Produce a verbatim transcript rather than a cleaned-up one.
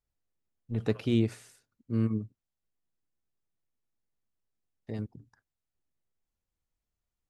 لتكييف. امم. فهمت.